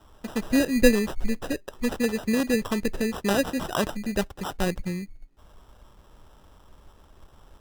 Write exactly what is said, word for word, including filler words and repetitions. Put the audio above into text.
Fokussierten Bildungspolitik müssen wir sich Medienkompetenz meistens autodidaktisch beibringen.